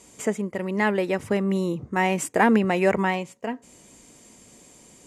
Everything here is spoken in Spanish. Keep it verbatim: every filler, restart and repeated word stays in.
Es interminable, ella fue mi maestra, mi mayor maestra.